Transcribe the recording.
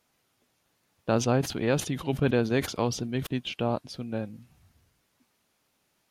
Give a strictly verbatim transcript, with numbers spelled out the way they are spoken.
Da sei zuerst die Gruppe der sechs aus den Mitgliedstaaten zu nennen.